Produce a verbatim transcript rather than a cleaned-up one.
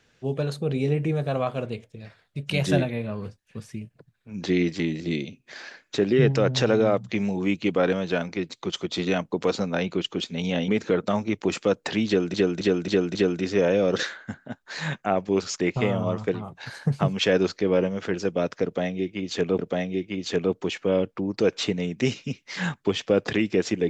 वो पहले उसको रियलिटी में करवा कर देखते हैं कि कैसा जी लगेगा वो वो सीन। जी जी जी। चलिए, तो अच्छा लगा हम्म। आपकी मूवी के बारे में जान के। कुछ कुछ चीजें आपको पसंद आई, कुछ कुछ नहीं आई। उम्मीद करता हूँ कि पुष्पा थ्री जल्दी जल्दी जल्दी जल्दी जल्दी से आए और आप उस देखें, और हाँ फिर हाँ। हम शायद उसके बारे में फिर से बात कर पाएंगे कि चलो कर पाएंगे कि चलो पुष्पा टू तो अच्छी नहीं थी, पुष्पा थ्री कैसी लगी।